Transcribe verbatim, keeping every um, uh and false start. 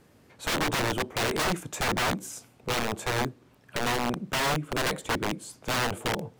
So what we'll do is we'll play E for two beats, one and two, and then B for the next two beats, three and four.